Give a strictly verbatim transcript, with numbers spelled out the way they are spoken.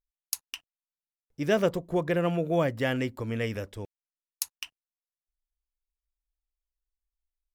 ithathatũ kuongerera mũgwanja nĩ ikũmi na ithatũ.